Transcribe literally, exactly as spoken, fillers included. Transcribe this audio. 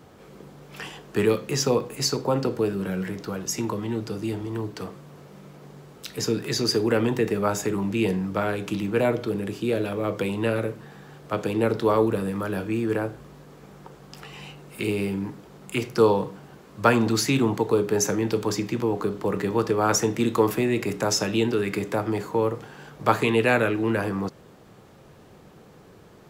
Pero eso, eso ¿cuánto puede durar el ritual? ¿Cinco minutos? ¿Diez minutos? Eso, eso seguramente te va a hacer un bien, va a equilibrar tu energía, la va a peinar, va a peinar tu aura de malas vibras. Eh, esto va a inducir un poco de pensamiento positivo porque, porque vos te vas a sentir con fe de que estás saliendo, de que estás mejor, va a generar algunas emociones.